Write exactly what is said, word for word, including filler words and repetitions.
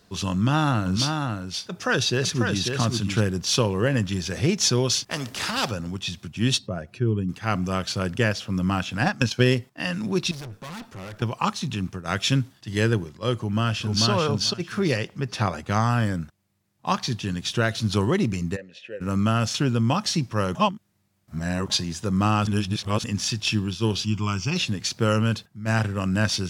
on Mars. Mars. The process, the process would use concentrated would use solar energy as a heat source, and carbon, which is produced by cooling carbon dioxide gas from the Martian atmosphere, and which is a byproduct of oxygen production, together with local Martian soil, to create metallic iron. Oxygen extraction has already been demonstrated on Mars through the MOXIE program. MOXIE is the Mars in situ resource utilization experiment mounted on NASA's